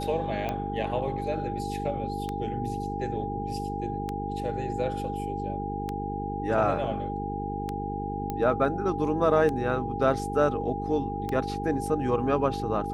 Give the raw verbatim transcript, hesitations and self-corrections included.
Sorma ya. Ya hava güzel de biz çıkamıyoruz. Bölüm bizi kilitledi, okul bizi kilitledi. İçerideyiz, ders çalışıyoruz yani. Sende ne Ya var ne yok? ya bende de durumlar aynı. Yani bu dersler, okul gerçekten insanı yormaya başladı artık.